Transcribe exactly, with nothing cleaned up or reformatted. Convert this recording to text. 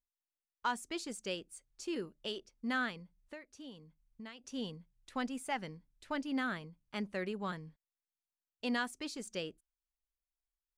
Auspicious dates two, eight, nine, thirteen, nineteen, twenty-seven, twenty-nine, and thirty-one. Inauspicious dates